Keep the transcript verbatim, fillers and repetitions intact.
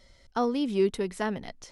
I'll leave you to examine it.